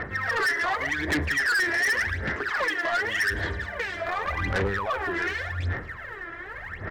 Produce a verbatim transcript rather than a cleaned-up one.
Stop using computers for twenty-five years. I learned a lot from this.